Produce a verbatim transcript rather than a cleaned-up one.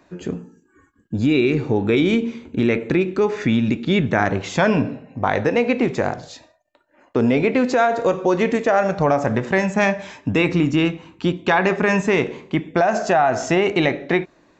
बच्चों ये हो गई इलेक्ट्रिक फील्ड की direction by the negative charge. तो नेगेटिव चार्ज और पॉजिटिव चार्ज में थोड़ा सा डिफरेंस है। देख लीजिए कि क्या डिफरेंस है कि प्लस चार्ज से इलेक्ट्रिक